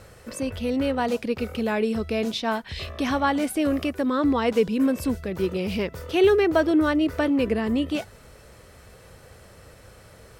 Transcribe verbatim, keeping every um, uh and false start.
से खेलने वाले क्रिकेट खिलाड़ी हुसैन शाह के हवाले से उनके तमाम मुआहदे भी मंसूख कर दिए गए हैं। खेलों में बदउनवानी पर निगरानी के